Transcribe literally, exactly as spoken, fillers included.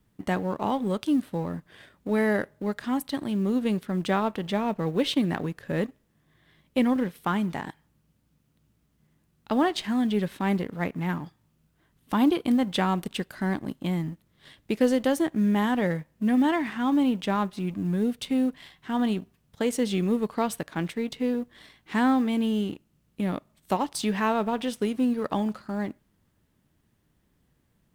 that we're all looking for, where we're constantly moving from job to job or wishing that we could in order to find that. I want to challenge you to find it right now. Find it in the job that you're currently in, because it doesn't matter, no matter how many jobs you move to, how many places you move across the country to, how many, you know, thoughts you have about just leaving your own current